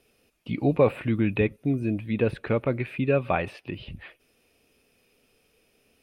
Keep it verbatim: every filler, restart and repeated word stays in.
Die Oberflügeldecken sind wie das Körpergefieder weißlich.